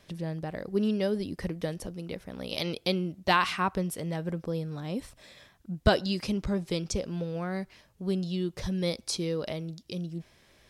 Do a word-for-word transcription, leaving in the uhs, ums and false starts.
have done better, when you know that you could have done something differently, and and that happens inevitably in life, but you can prevent it more when you commit to and and you